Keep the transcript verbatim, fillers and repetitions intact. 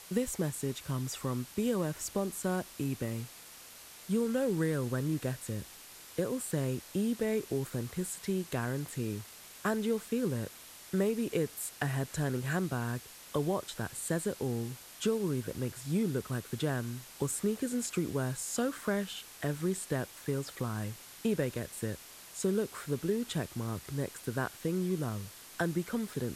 This message comes from B O F sponsor eBay. You'll know real when you get it. It'll say eBay Authenticity Guarantee. And you'll feel it. Maybe it's a head-turning handbag, a watch that says it all, jewelry that makes you look like the gem, or sneakers and streetwear so fresh, every step feels fly. eBay gets it. So look for the blue check mark next to that thing you love, and be confident